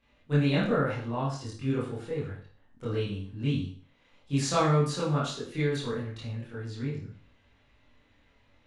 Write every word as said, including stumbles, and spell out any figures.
When the emperor had lost his beautiful favorite, the Lady Li, he sorrowed so much that fears were entertained for his reason.